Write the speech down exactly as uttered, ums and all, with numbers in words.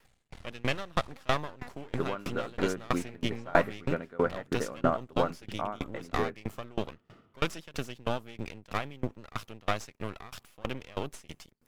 Bei den Männern hatten Kramer und Co. im Halbfinale das Nachsehen gegen Norwegen, auch das Rennen um Bronze gegen die U S A ging verloren. Gold sicherte sich Norwegen in drei Minuten achtunddreißig null acht vor dem R O C-Team.